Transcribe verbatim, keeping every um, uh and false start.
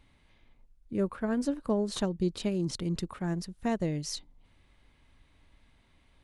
Your crowns of gold shall be changed into crowns of feathers.